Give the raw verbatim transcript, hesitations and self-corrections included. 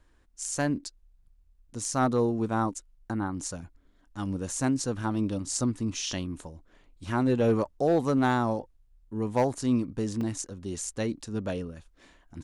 sent the saddle without an answer, and with a sense of having done something shameful. He handed over all the now revolting business of the estate to the bailiff, and